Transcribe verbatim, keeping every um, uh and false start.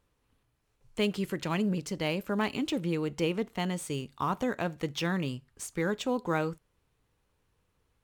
Thank you for joining me today for my interview with David Fennessy, author of The Journey, Spiritual Growth,